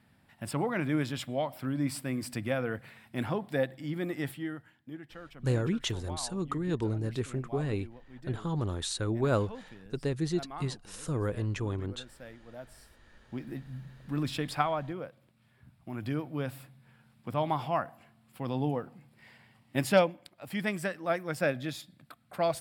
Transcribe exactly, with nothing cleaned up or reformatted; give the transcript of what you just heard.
And so what we're going to do is just walk through these things together and hope that even if you're new to church... They are each of them so agreeable in their different way and harmonize so well that their visit is thorough enjoyment. It really shapes how I do it. I want to do it with, with all my heart for the Lord. And so a few things that, like I said, just cross